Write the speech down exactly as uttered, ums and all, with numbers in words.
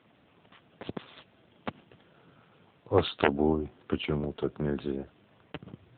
А с тобой почему так нельзя?